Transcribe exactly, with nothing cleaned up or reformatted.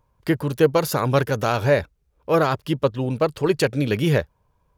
کہ کُرتے پر سامبھر کا داغ ہے اور آپ کی پتلون پر تھوڑی چٹنی لگی ہے۔